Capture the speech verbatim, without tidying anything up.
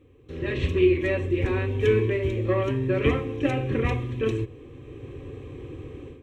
Der Spiel wär's die Hand weh und der Rotter tropft das